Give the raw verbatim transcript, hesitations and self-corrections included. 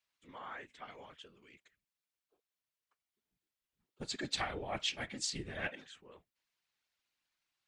My tie watch of the week. That's a good tie watch. I can see that. Thanks, Will.